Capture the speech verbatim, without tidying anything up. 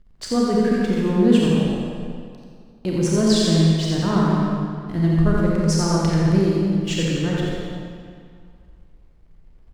'Twas proved to grow miserable. It was less strange that I, an imperfect and solitary being, should be wretched.